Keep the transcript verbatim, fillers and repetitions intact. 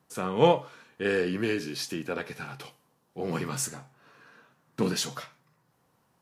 さんを、えー、イメージしていただけたらと思いますが、どうでしょうか。